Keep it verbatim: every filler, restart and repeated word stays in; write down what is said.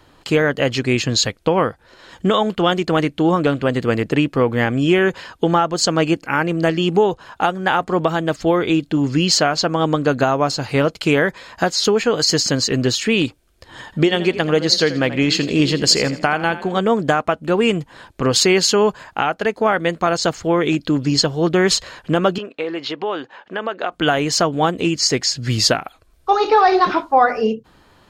care at education sector. Noong twenty twenty-two hanggang twenty twenty-three program year, umabot sa mahigit anim na libo ang naaprobahan na four A two visa sa mga manggagawa sa healthcare at social assistance industry. Binanggit ng Registered Migration Agent na si M. Tanag kung anong dapat gawin, proseso at requirement para sa four A two visa holders na maging eligible na mag-apply sa one eighty-six visa. Kung ikaw ay naka four A